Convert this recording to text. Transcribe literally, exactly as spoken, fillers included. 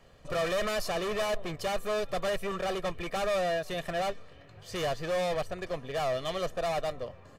Problemas, salidas, pinchazos. ¿Te ha parecido un rally complicado así en general? Sí, ha sido bastante complicado, no me lo esperaba tanto.